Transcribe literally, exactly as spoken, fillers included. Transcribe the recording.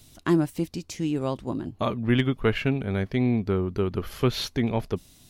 I'm a fifty-two-year-old woman? Uh, really good question. And I think the, the, the first thing off the